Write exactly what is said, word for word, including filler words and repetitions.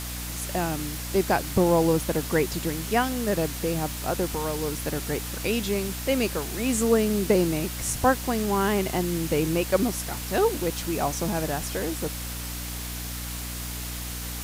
Um, they've got Barolos that are great to drink young, that have, they have other Barolos that are great for aging. They make a Riesling, they make sparkling wine, and they make a Moscato, which we also have at Esther's. That's